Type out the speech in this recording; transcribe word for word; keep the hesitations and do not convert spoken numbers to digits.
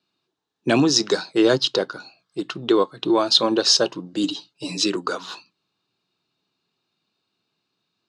Namuziga eya kitaka etudde wakati wa nsonda ssatu bbiri enzirugavu.